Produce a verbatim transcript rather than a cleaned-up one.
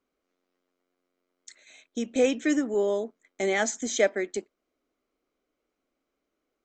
He paid for the wool and asked the shepherd to